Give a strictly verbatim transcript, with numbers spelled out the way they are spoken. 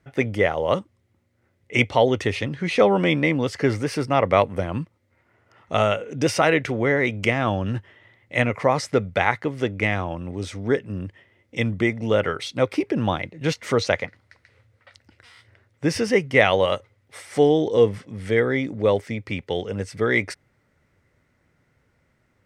the gala, a politician, who shall remain nameless because this is not about them, uh, decided to wear a gown, and across the back of the gown was written in big letters. Now keep in mind, just for a second, this is a gala full of very wealthy people, and it's very